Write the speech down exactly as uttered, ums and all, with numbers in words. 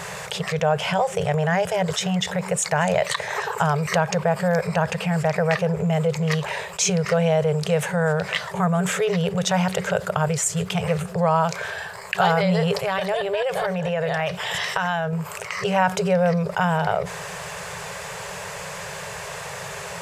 keep your dog healthy. I mean, I've had to change Cricket's diet. Um, Doctor Becker, Doctor Karen Becker recommended me to go ahead and give her hormone-free meat, which I have to cook. Obviously, you can't give raw uh, meat. Yeah, I know, you made it for me the other yeah. night. Um, you have to give them... Uh,